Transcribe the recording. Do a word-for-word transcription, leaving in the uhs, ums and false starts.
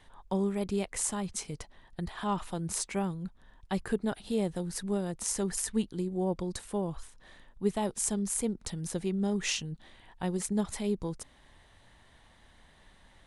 already excited and half unstrung, I could not hear those words so sweetly warbled forth, without some symptoms of emotion I was not able to.